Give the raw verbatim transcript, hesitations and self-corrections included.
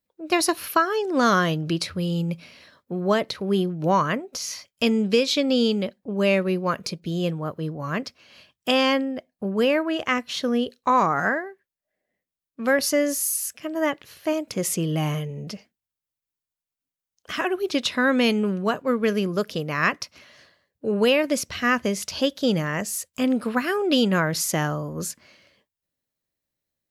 There's a fine line between what we want, envisioning where we want to be and what we want, and where we actually are versus kind of that fantasy land. How do we determine what we're really looking at, where this path is taking us, and grounding ourselves?